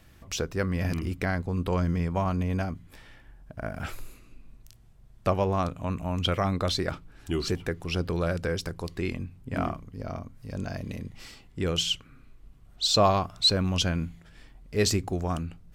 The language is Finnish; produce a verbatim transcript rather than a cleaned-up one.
lapset ja miehet mm. ikään kuin toimii vaan niinä, äh, tavallaan on, on se rankasia Just. sitten, kun se tulee töistä kotiin ja, mm. ja, ja näin, niin jos saa semmoisen esikuvan